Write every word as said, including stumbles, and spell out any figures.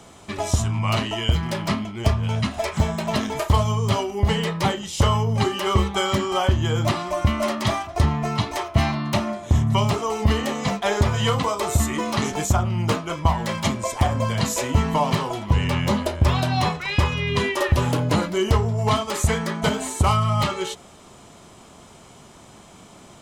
Semayan, follow me, I show you the lion. Follow me and you will see the sun and the mountains and the sea. Follow me, and you will see the sun.